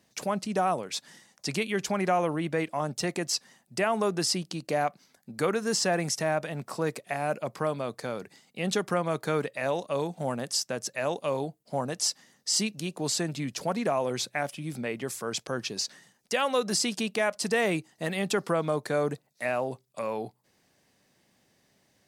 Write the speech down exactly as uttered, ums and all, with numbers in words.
twenty dollars. To get your twenty dollars rebate on tickets, download the SeatGeek app, go to the Settings tab, and click Add a Promo Code. Enter promo code L O Hornets, that's L O Hornets. SeatGeek will send you twenty dollars after you've made your first purchase. Download the SeatGeek app today and enter promo code L O